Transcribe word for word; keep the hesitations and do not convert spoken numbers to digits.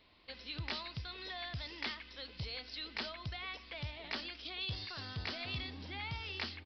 If you want some love, and I suggest you go back there where you came from. Day to day,